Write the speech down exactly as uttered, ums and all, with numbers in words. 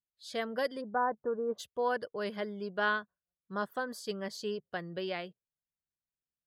ꯁꯦꯝꯒꯠꯂꯤꯕ tourist spot ꯑꯣꯏꯍꯜꯂꯤꯕ ꯃꯐꯝꯁꯤꯡ ꯑꯁꯤ ꯄꯟꯕ ꯌꯥꯏ꯫